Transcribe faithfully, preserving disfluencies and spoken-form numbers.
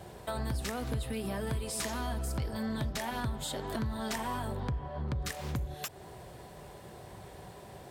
On this road, cause reality sucks. Feeling her down, shut them all out.